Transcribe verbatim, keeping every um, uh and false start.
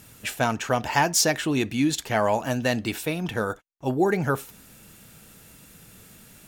found Trump had sexually abused Carroll and then defamed her, awarding her